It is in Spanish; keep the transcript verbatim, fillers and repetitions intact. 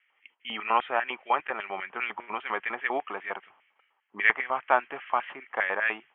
y uno no se da ni cuenta en el momento en el que uno se mete en ese bucle, ¿cierto? Mira que es bastante fácil caer ahí